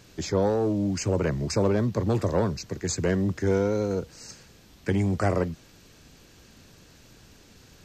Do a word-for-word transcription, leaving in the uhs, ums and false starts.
Això ho celebrem, ho celebrem per moltes raons, perquè sabem que tenir un càrrec